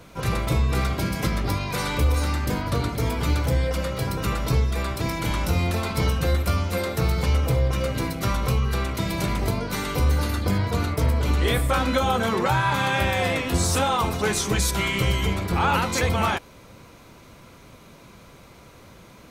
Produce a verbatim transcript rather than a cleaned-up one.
If I'm gonna ride someplace risky, I'll take my